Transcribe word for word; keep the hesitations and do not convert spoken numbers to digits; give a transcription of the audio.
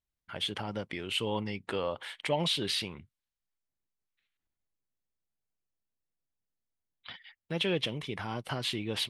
还是它的比如说那个装饰性？那这个整体它它是一个什